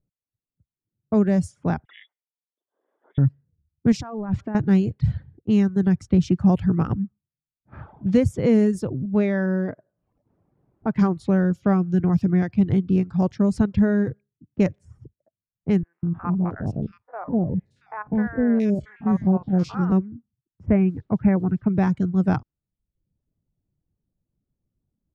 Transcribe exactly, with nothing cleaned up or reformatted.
Otis slept. Sure. Michelle left that night, and the next day she called her mom. This is where a counselor from the North American Indian Cultural Center gets in hot water. So, after Michelle called her mom saying, okay, I want to come back and live out